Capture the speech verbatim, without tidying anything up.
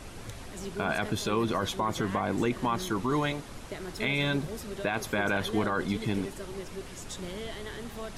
uh, episodes are sponsored by Lake Monster Brewing and That's Badass Wood Art. You can